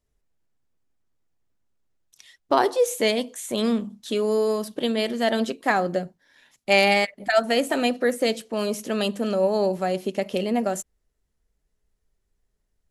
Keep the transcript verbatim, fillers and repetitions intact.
Pode ser que sim, que os primeiros eram de cauda. É, talvez também por ser tipo um instrumento novo, aí fica aquele negócio.